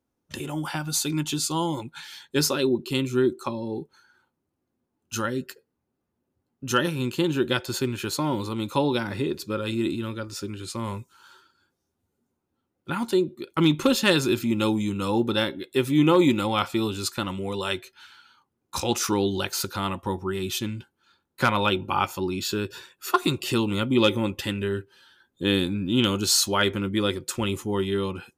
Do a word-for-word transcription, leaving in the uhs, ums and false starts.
they don't have a signature song. It's like with Kendrick, Cole, Drake. Drake and Kendrick got the signature songs. I mean, Cole got hits, but he, you don't got the signature song. And I don't think, I mean, Push has If You Know, You Know, but that If You Know, You Know, I feel is just kind of more like cultural lexicon appropriation. Kind of like Bye Felicia. It fucking killed me. I'd be like on Tinder and, you know, just swiping. It'd be like a twenty-four year old